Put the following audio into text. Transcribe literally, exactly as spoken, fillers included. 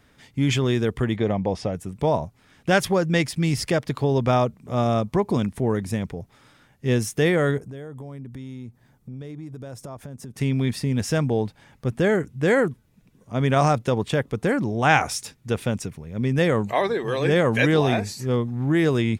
Usually they're pretty good on both sides of the ball. That's what makes me skeptical about uh, Brooklyn, for example, is they are they're going to be maybe the best offensive team we've seen assembled, but they're they're I mean, I'll have to double check, but they're last defensively. I mean, they are. Are they really? They are Dead really, you know, really